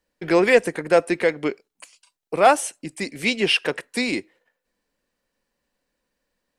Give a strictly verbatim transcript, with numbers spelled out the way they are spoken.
В голове это когда ты как бы раз, и ты видишь, как ты